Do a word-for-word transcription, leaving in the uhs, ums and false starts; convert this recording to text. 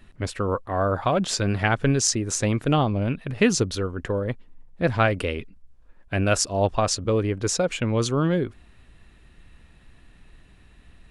Mister R. Hodgson happened to see the same phenomenon at his observatory at Highgate, and thus all possibility of deception was removed.